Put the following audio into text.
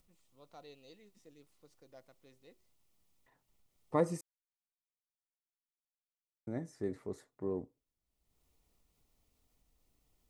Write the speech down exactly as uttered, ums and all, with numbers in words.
votaria nele se ele fosse candidato a presidente? Faz isso, né? Se ele fosse pro...